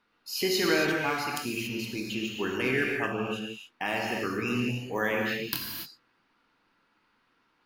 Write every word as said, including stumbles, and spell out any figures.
Cicero's prosecution speeches were later published as the Verrine Orations.